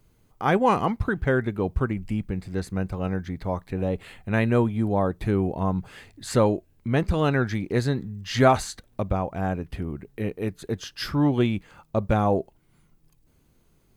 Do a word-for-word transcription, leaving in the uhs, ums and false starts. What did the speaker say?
I want, I'm prepared to go pretty deep into this mental energy talk today, and I know you are too. Um, so mental energy isn't just about attitude. It, it's it's truly about